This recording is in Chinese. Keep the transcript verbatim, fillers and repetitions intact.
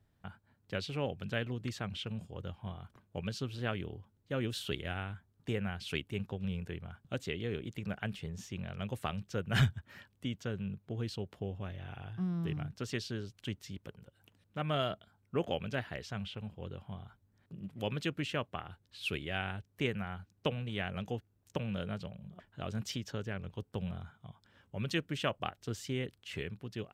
啊。假设说我们在陆地上生活的话，我们是不是要有要有水啊、电啊、水电供应，对吗？而且要有一定的安全性啊，能够防震啊，地震不会受破坏啊，嗯、对吗？这些是最基本的。那么如果我们在海上生活的话，我们就必须要把水啊、电啊、动力啊，能够动的那种，好像汽车这样能够动啊，哦，我们就必须要把这些全部就